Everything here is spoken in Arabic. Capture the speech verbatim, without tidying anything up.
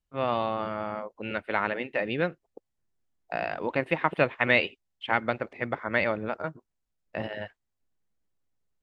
فكنا في العالمين تقريبا. آه، وكان في حفلة الحماقي، مش عارف بقى انت بتحب حماقي ولا لأ. آه،